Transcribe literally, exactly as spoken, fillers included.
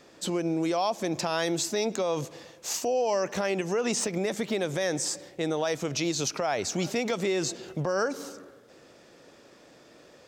when we oftentimes think of four kind of really significant events in the life of Jesus Christ. We think of his birth,